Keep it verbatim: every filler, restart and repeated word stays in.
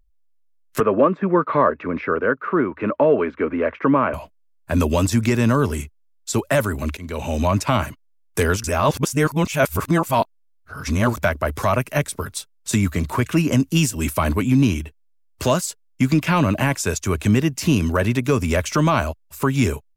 For the ones who work hard to ensure their crew can always go the extra mile, and the ones who get in early so everyone can go home on time, there's Zalf backed by product experts, so you can quickly and easily find what you need. Plus, you can count on access to a committed team ready to go the extra mile for you.